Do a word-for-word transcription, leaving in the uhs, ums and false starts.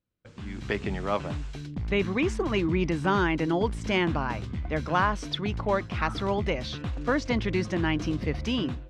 you bake in your oven. They've recently redesigned an old standby, their glass three-quart casserole dish, first introduced in nineteen fifteen.